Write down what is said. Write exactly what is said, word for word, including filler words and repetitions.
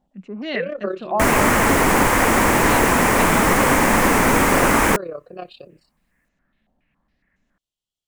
And to him, as to all stereo connections.